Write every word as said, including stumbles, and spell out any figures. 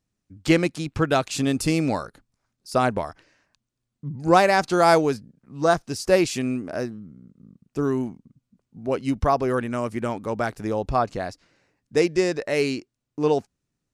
gimmicky production and teamwork. Sidebar. Right after I was left the station uh, through what you probably already know if you don't go back to the old podcast, they did a little